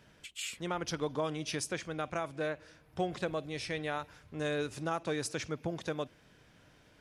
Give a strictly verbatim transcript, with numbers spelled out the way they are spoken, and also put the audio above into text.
Nie mamy czego gonić, jesteśmy naprawdę punktem odniesienia w NATO, jesteśmy punktem od...